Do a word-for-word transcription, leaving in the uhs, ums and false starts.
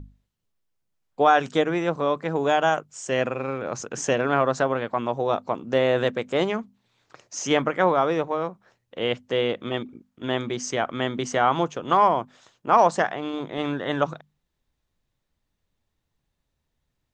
Cualquier videojuego que jugara, ser, o sea, ser el mejor. O sea, porque cuando jugaba, de, de pequeño, siempre que jugaba videojuegos, este, me, me envicia- me enviciaba mucho. No, no, o sea, en, en, en los,